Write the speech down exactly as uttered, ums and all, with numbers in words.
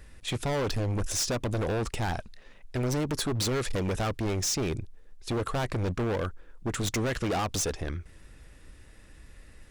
She followed him with the step of an old cat, and was able to observe him without being seen, through a crack in the door, which was directly opposite him.